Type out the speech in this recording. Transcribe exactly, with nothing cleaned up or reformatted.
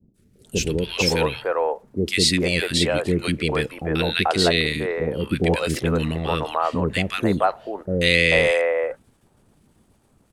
στο ποδόσφαιρο και σε διαφορετικό επίπεδο, αλλά και σε επίπεδο εθνικών ομάδων, να υπάρχουν